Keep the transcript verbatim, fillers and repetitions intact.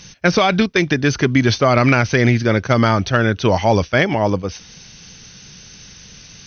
And so I do think that this could be the start. I'm not saying he's going to come out and turn into a Hall of Famer all of a